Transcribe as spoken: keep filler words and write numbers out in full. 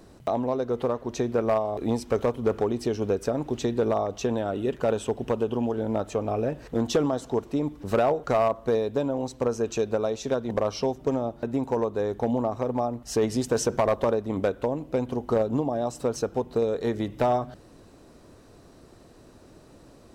Am luat legătura cu cei de la Inspectoratul de Poliție Județean, cu cei de la C N A I R, care se ocupă de drumurile naționale. În cel mai scurt timp vreau ca pe D N unsprezece, de la ieșirea din Brașov până dincolo de comuna Hărman, să existe separatoare din beton, pentru că numai astfel se pot evita